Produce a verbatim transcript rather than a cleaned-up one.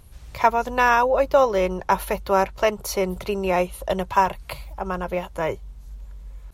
Cafodd naw oedolyn a phedwar plentyn driniaeth yn y parc am anafiadau.